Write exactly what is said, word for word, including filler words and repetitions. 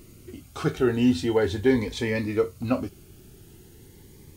quicker and easier ways of doing it, so you ended up not with